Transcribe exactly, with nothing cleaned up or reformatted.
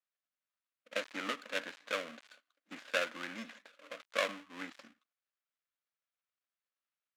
As he looked at the stones, he felt relieved for some reason.